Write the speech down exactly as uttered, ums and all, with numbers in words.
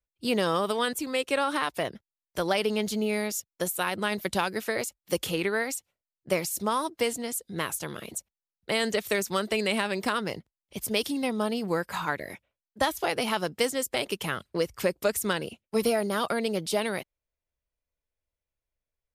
You know, the ones who make it all happen. The lighting engineers, the sideline photographers, the caterers. They're small business masterminds. And if there's one thing they have in common, it's making their money work harder. That's why they have a business bank account with QuickBooks Money, where they are now earning a generous